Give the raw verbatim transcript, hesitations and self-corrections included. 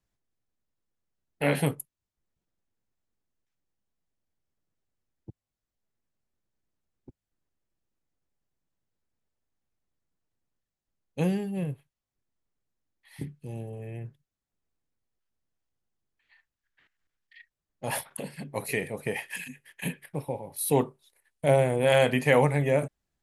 เออเอออ่ะโอเคโอเคโอ้โหสุดเออเออดีเทลค่อนข้างเยอะ